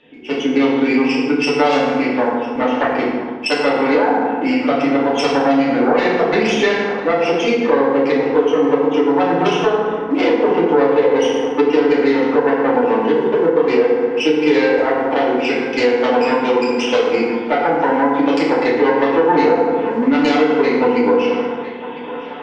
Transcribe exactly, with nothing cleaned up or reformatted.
Przedsiębiorcy już wyprzedają mi to nasz pakiet przekazują i takie zapotrzebowanie było. Jest to wyjście naprzeciwko takiemu społecznemu zapotrzebowaniu. Zresztą nie jest to sytuacja też specjalnie wyjątkowa w samorządzie. Z tego co wiem, wszystkie, prawie wszystkie samorządy różnych szczebli taką pomoc i takie pakiety opracowują na miarę swoich możliwości.